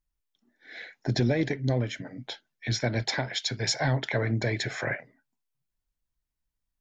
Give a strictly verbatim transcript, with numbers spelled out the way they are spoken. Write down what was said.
The delayed acknowledgement is then attached to this outgoing data frame.